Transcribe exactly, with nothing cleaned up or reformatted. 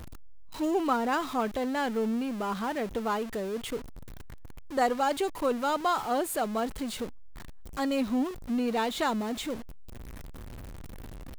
હું મારા હોટલના રૂમની બહાર અટવાઈ ગયો છું, દરવાજો ખોલવામાં અસમર્થ છું અને હું નિરાશામાં છું.